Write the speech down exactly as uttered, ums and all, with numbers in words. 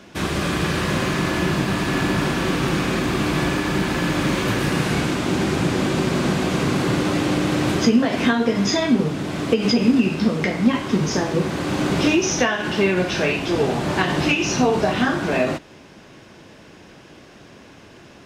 請勿靠近車門，並請沿途緊握扶手。Please stand clear of tray door and please hold the handrail